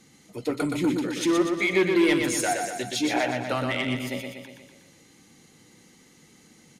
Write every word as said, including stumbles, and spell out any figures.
But the computer, she repeatedly emphasized that she hadn't done anything.